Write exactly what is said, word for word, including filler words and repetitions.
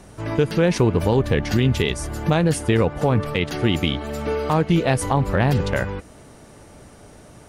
The threshold voltage ranges minus zero point eight three volts. R D S on parameter.